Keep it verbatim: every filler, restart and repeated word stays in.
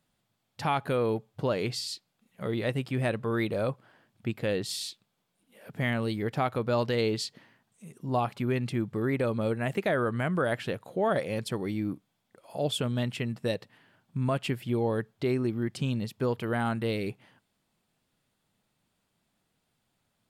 taco place, or I think you had a burrito, because apparently your Taco Bell days locked you into burrito mode. And I think I remember actually a Quora answer where you also mentioned that much of your daily routine is built around a